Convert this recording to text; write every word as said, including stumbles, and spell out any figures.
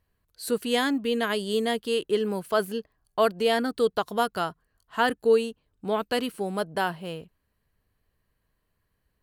سفیان بن عیینہ کے علم وفضل اور دیانت وتقویٰ کا ہر کوئی معترف ومداح ہے۔